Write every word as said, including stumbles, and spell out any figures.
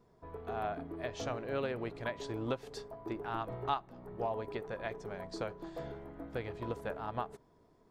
Uh, as shown earlier, we can actually lift the arm up while we get that activating. So I think if you lift that arm up